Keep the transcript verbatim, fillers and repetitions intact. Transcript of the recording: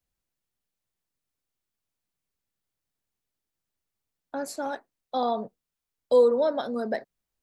À, sao? Ờ, ừ đúng rồi, mọi người bệnh